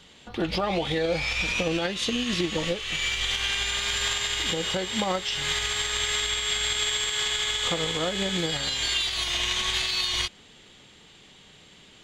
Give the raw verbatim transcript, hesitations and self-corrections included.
The Dremel here, go nice and easy with it. Don't take much. Put it right in there.